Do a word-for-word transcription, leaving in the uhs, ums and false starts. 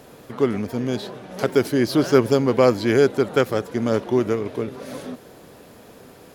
الكل ما ثماش حتى في سويسرا ثم بعض الجهات ارتفعت كما كودا والكل.